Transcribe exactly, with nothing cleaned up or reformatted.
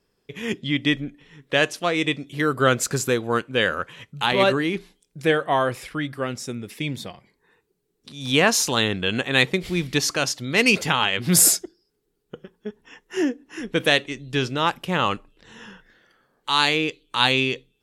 You didn't. That's why you didn't hear grunts, because they weren't there. I but agree. There are three grunts in the theme song. Yes, Landon, and I think we've discussed many times that that it does not count. I I